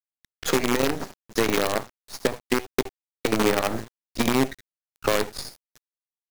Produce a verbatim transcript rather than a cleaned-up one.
twymyn, deuo, stepyn, eingion, dig, roets,